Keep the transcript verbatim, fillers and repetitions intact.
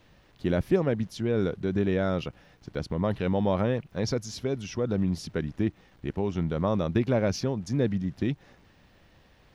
qui est la firme habituelle de délayage. C'est à ce moment que Raymond Morin, insatisfait du choix de la municipalité, dépose une demande en déclaration d'inhabilité.